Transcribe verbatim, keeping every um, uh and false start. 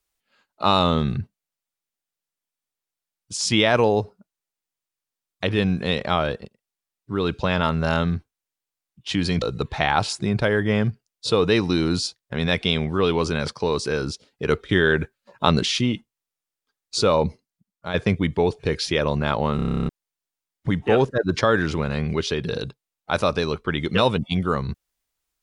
Um, Seattle, I didn't uh, really plan on them choosing the, the pass the entire game. So they lose. I mean, that game really wasn't as close as it appeared on the sheet. So I think we both picked Seattle in that one. We both yep. had the Chargers winning, which they did. I thought they looked pretty good. Yep. Melvin Ingram